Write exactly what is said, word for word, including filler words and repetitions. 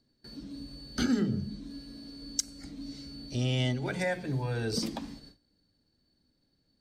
And what happened was